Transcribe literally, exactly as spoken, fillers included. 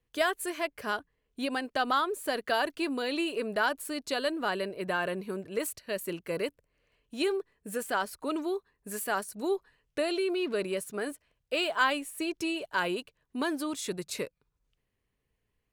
کیٛاہ ژٕ ہیٚککھا یِمَن تمام سرکار کہِ مٲلی اِمداد سۭتۍ چلن والٮ۪ن ادارن ہُنٛد لسٹ حٲصِل کٔرتھ یِم زٕ ساس کُنوُہ زٕ ساس وُہ تعلیٖمی ورۍ یَس مَنٛز اے آٮٔۍ سی ٹی ایی یٕک منظوٗر شُدٕ چھِ؟